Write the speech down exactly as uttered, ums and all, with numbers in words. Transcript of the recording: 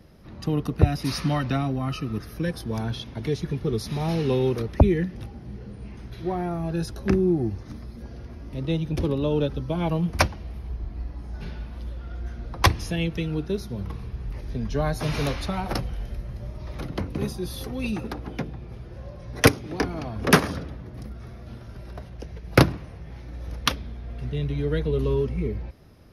Total capacity smart dial washer with flex wash. I guess you can put a small load up here. Wow, that's cool. And then you can put a load at the bottom. Same thing with this one. You can dry something up top. This is sweet. Wow. And then do your regular load here.